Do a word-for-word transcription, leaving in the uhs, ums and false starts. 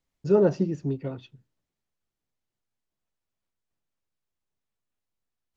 Zona sismica, cioè.